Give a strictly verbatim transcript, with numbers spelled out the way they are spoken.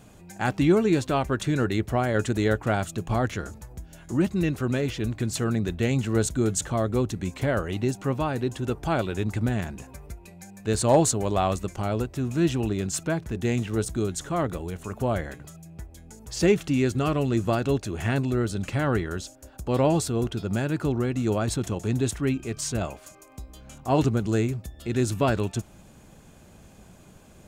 At the earliest opportunity prior to the aircraft's departure, written information concerning the dangerous goods cargo to be carried is provided to the pilot in command. This also allows the pilot to visually inspect the dangerous goods cargo if required. Safety is not only vital to handlers and carriers, but also to the medical radioisotope industry itself. Ultimately, it is vital to